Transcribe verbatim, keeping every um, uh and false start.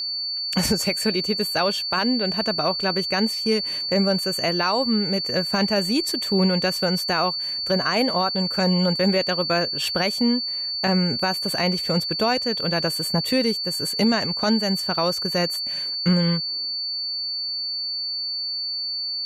Also Sexualität ist sau spannend und hat aber auch, glaube ich, ganz viel, wenn wir uns das erlauben, mit äh, Fantasie zu tun und dass wir uns da auch drin einordnen können. Und wenn wir darüber sprechen, ähm, was das eigentlich für uns bedeutet, oder das ist natürlich, das ist immer im Konsens vorausgesetzt, mh,